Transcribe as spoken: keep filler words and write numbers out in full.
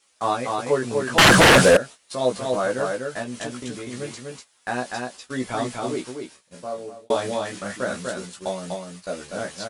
I, accordingly, called there, solid provider, and took the engagement at, at three pounds a week. A bottle of wine, my friends, on Saturday nights.